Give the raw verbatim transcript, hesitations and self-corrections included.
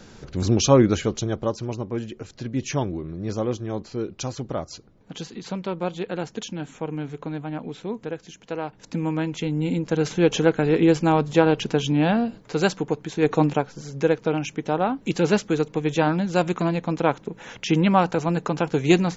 wzmuszały ich doświadczenia pracy, można powiedzieć, w trybie ciągłym, niezależnie od czasu pracy. Znaczy, są to bardziej elastyczne formy wykonywania usług. Dyrekcji szpitala w tym momencie nie interesuje, czy lekarz jest na oddziale, czy też nie. To zespół podpisuje kontrakt z dyrektorem szpitala i to zespół jest odpowiedzialny za wykonanie kontraktu. Czyli nie ma tak zwanych kontraktów jednostronnych,